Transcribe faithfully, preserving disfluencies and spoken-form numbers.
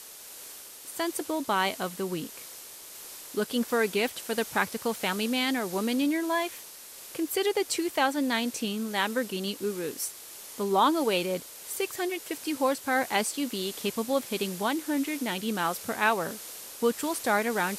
Sensible Buy of the Week. Looking for a gift for the practical family man or woman in your life? Consider the two thousand nineteen Lamborghini Urus, the long-awaited six hundred fifty horsepower S U V capable of hitting one hundred ninety miles per hour, which will start around